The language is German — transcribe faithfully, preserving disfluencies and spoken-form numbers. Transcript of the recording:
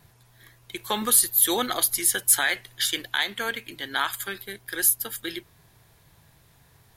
Die Kompositionen aus dieser Zeit stehen eindeutig in der Nachfolge Christoph Willibald